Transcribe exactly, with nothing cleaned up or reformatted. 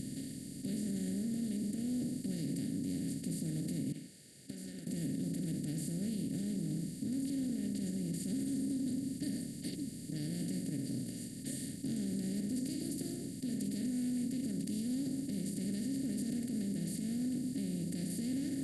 pues en algún momento puede cambiar, que fue lo que, pues de lo que, lo que me pasó y, ay no, no quiero hablar ya de eso. Nada, no te preocupes. Ay, Nadia, pues qué gusto platicar nuevamente contigo. Este, gracias por esa recomendación eh, casera.